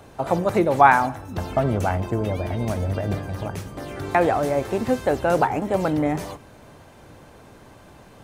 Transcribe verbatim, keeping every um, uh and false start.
Không có thi đầu vào. Có nhiều bạn chưa vào vẽ nhưng mà vẫn vẽ được nha các bạn. Trao dồi về kiến thức từ cơ bản cho mình nè.